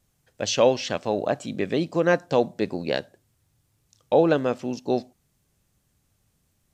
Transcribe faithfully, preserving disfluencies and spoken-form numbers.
و شاه شفاعتی به وی کند تا بگوید. آل مفروض گفت